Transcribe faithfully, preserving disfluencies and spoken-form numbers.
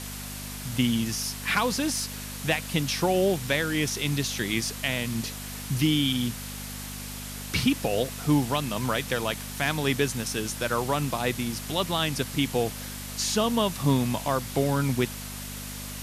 these houses that control various industries, and the people who run them, right? They're like family businesses that are run by these bloodlines of people, some of whom are born with